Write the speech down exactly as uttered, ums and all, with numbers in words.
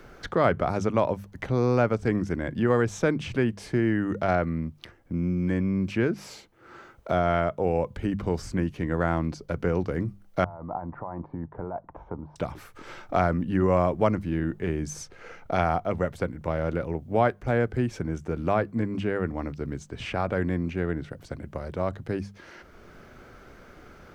Described, but has a lot of clever things in it. You are essentially two um, ninjas uh, or people sneaking around a building um, and trying to collect some stuff. Um, you are one of you is uh, represented by a little white player piece and is the light ninja, and one of them is the shadow ninja and is represented by a darker piece.